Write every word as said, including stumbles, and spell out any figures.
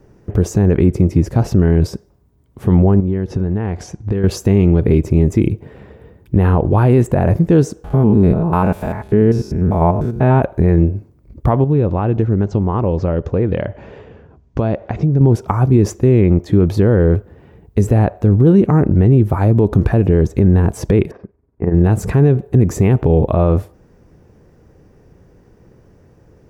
percent of A T and T's customers, from one year to the next, they're staying with A T and T. Now, why is that? I think there's probably a lot of factors involved with that, and probably a lot of different mental models are at play there. But I think the most obvious thing to observe is that there really aren't many viable competitors in that space. And that's kind of an example of